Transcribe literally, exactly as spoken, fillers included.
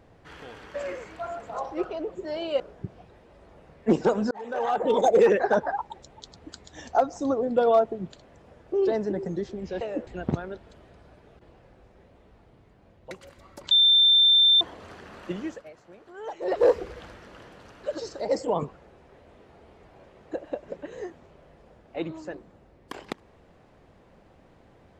You can see it. I'm just window wiping at it. Absolute window wiping. Jane's in a conditioning session at the moment. Did you just air swing? Just air swung. eighty percent.